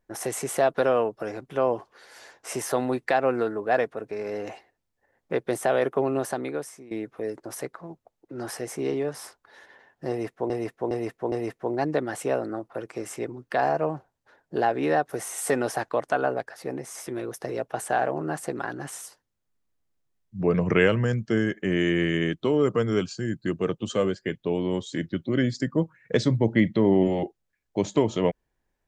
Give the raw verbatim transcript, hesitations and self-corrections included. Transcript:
No sé si sea, pero por ejemplo, si son muy caros los lugares, porque he pensado ir con unos amigos y pues no sé cómo, no sé si ellos eh, dispongan, dispongan, dispongan, dispongan demasiado, ¿no? Porque si es muy caro la vida, pues se nos acorta las vacaciones y me gustaría pasar unas semanas. Bueno, realmente eh, todo depende del sitio, pero tú sabes que todo sitio turístico es un poquito costoso.